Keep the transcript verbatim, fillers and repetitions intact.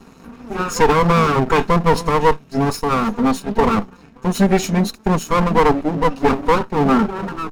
será uma, um cartão postal do nosso doutorado. Então, são investimentos que transformam Guaratuba, que aportam na,